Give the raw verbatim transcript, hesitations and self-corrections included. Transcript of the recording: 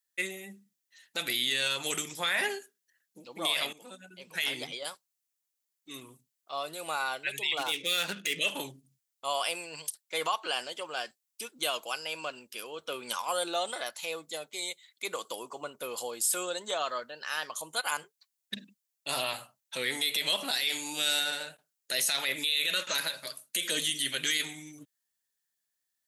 nó bị uh, module hóa. Đúng rồi, em, không em cũng thấy vậy á. Ừ. Ờ, nhưng mà nói anh chung là em có thích K-pop không? Ờ, em K-pop là nói chung là trước giờ của anh em mình kiểu từ nhỏ đến lớn nó đã theo cho cái cái độ tuổi của mình từ hồi xưa đến giờ rồi, nên ai mà không thích anh. Ờ, à, hồi em nghe K-pop là em uh, tại sao mà em nghe cái đó ta, cái cơ duyên gì mà đưa em